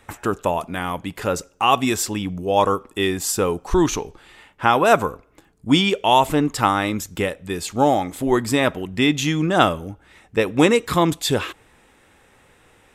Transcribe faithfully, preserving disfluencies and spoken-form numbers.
afterthought now because obviously water is so crucial. However, we oftentimes get this wrong. For example, did you know that when it comes to